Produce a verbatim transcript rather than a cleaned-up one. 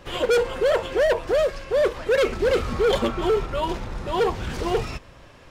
Woody! Woody! No! No! No! No!